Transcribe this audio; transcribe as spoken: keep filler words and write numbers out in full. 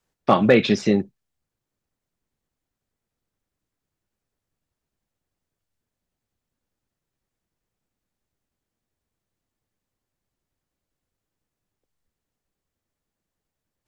防备之心。